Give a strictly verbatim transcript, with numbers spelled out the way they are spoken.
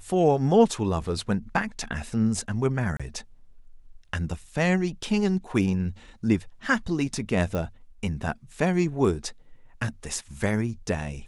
Four mortal lovers went back to Athens and were married, and the fairy king and queen live happily together in that very wood at this very day.